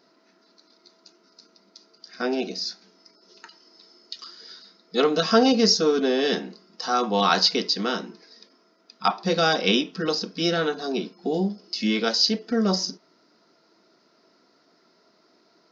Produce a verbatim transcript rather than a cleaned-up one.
항해 개수. 여러분들 항해 개수는 다 뭐 아시겠지만 앞에가 A 플러스 B라는 항이 있고 뒤에가 C 플러스